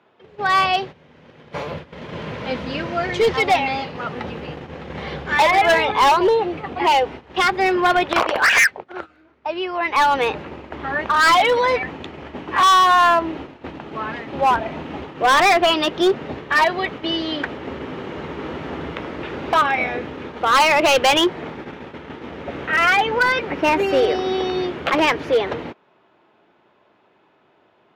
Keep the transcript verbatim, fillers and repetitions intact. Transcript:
Play. If you were Truth an element, what would you be? If you were an element? Okay, Catherine, what would you be? If you were an element? Earth, I would, um, water. Water. Water, okay, Nikki? I would be fire. Fire, okay, Benny? I would I can't be... see him. I can't see him.